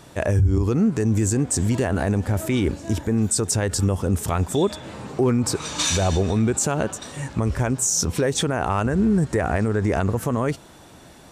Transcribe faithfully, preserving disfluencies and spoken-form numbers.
erhören, denn wir sind wieder in einem Café. Ich bin zurzeit noch in Frankfurt und Werbung unbezahlt. Man kann es vielleicht schon erahnen, der ein oder die andere von euch